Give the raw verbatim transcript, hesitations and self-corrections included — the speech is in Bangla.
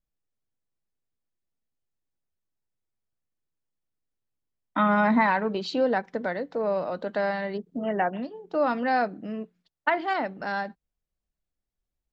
আহ হ্যাঁ, আরো বেশিও লাগতে পারে, তো অতটা রিস্ক নিয়ে লাভ নেই। তো আমরা উম, আর হ্যাঁ,